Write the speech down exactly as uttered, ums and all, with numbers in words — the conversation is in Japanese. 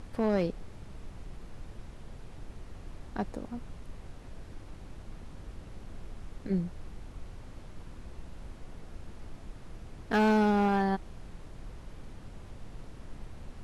ぽい。あとはうん。あー